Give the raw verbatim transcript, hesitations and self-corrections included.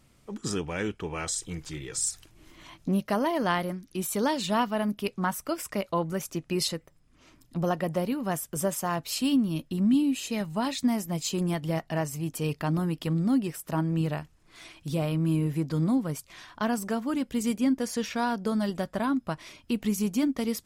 вызывают у вас интерес. Николай Ларин из села Жаворонки Московской области пишет: «Благодарю вас за сообщение, имеющее важное значение для развития экономики многих стран мира. Я имею в виду новость о разговоре президента США Дональда Трампа и президента Республики